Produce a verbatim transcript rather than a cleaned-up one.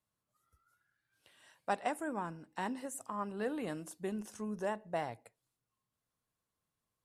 But everyone and his Aunt Lillian's been through that bag.